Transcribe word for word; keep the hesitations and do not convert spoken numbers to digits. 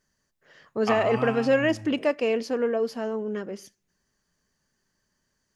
O sea, el profesor Ah, explica que él solo lo ha usado una vez.